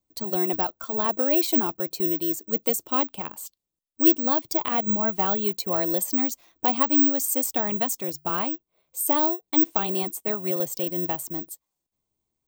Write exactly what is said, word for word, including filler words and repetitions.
to learn about collaboration opportunities with this podcast. We'd love to add more value to our listeners by having you assist our investors buy, sell, and finance their real estate investments.